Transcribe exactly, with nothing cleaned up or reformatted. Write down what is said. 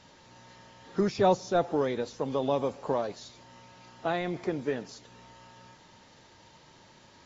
Who shall separate us from the love of Christ? I am convinced